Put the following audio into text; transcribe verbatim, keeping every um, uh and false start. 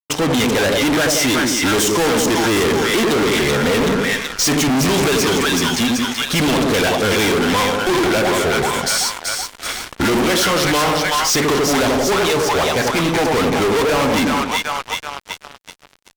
bien qu'elle a dépassé le score du C P F et de l'O G M N, c'est une nouvelle politique qui montre qu'elle a un rayonnement au-delà de France. Le vrai changement, c'est que pour la première fois, Catherine Conconne peut regarder